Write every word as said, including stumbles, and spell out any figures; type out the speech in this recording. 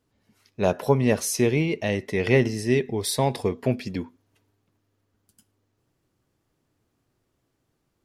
La première série a été réalisée au Centre Pompidou.